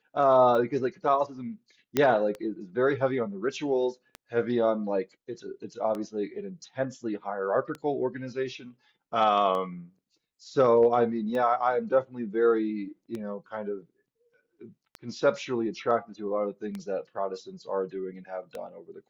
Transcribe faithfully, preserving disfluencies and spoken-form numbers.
Uh, because like Catholicism, yeah, like it- it's very heavy on the rituals, heavy on like it's a, it's obviously an intensely hierarchical organization. Um, so I mean, yeah, I am definitely very, you know, kind of conceptually attracted to a lot of the things that Protestants are doing and have done over the